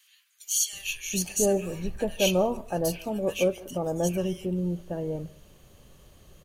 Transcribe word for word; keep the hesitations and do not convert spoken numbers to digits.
Il siège jusqu'à sa mort à la Chambre haute dans la majorité ministérielle.